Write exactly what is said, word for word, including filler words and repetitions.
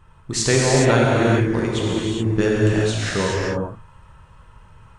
We stayed all night waiting for each meeting, then cast ashore.